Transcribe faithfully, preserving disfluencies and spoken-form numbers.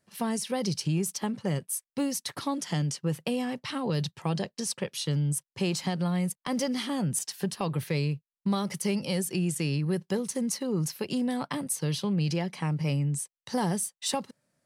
provides ready-to-use templates, boost content with A I-powered product descriptions, page headlines, and enhanced photography. Marketing is easy with built-in tools for email and social media campaigns. Plus, Shop